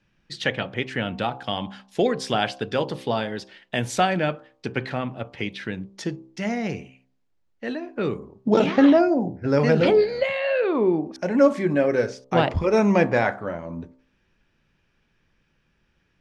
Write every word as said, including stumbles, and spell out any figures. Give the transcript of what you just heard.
check out patreon.com forward slash the Delta Flyers and sign up to become a patron today. Hello. Well, yeah. hello. Hello, hello. Hello. I don't know if you noticed, what? I put on my background